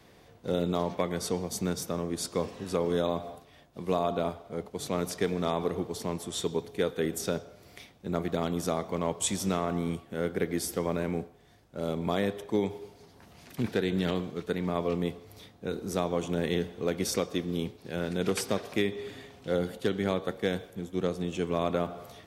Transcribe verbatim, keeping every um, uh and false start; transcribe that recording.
Naopak nesouhlasné stanovisko zaujala vláda k poslaneckému návrhu poslanců Sobotky a Tejce na vydání zákona o přiznání k registrovanému majetku, který, měl, který má velmi závažné i legislativní nedostatky. Chtěl bych ale také zdůraznit, že vláda